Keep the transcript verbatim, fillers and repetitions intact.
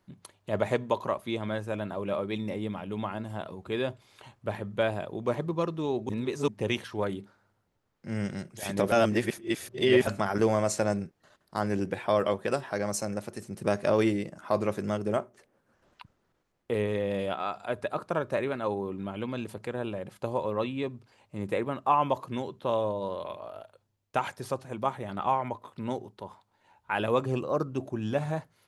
يعني بحب أقرأ فيها مثلا، أو لو قابلني أي معلومة عنها أو كده بحبها. وبحب برضو جزء التاريخ شوية. امم في يعني طب فعلا دي في في في ايه في بحب معلومة مثلا عن البحار او كده، حاجة مثلا لفتت انتباهك قوي حاضرة في دماغك دلوقتي؟ آه، أت- اكتر تقريبا، او المعلومه اللي فاكرها اللي عرفتها قريب، ان تقريبا اعمق نقطه تحت سطح البحر، يعني اعمق نقطه على وجه الارض كلها،